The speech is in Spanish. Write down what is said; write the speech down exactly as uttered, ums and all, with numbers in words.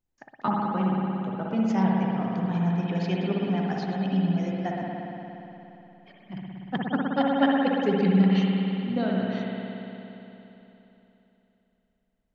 Aunque bueno, toca pensar, de pronto imagínate yo haciendo lo que me apasione y no me dé plata. Estoy bien. No, no.